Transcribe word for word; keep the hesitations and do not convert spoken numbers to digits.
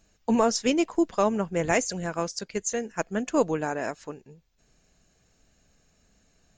Um aus wenig Hubraum noch mehr Leistung herauszukitzeln, hat man Turbolader erfunden.